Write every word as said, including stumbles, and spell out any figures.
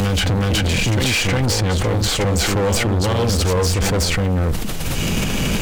mentioned, mentioned huge string sample, strings four through one, as well as the fifth string of